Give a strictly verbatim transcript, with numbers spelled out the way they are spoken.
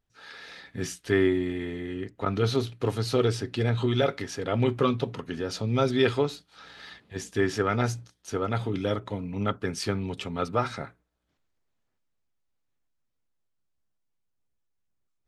Este, cuando esos profesores se quieran jubilar, que será muy pronto porque ya son más viejos, este, se van a, se van a jubilar con una pensión mucho más baja.